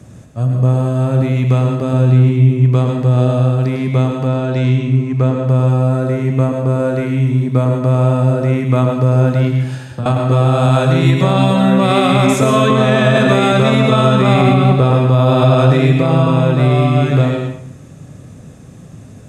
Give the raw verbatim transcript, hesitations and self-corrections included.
Bambali, bambali, bambali, bambali, bambali, bambali, bambali, bambali, bambali, bamba, soye, bali, bali, bambali, bali, bambali.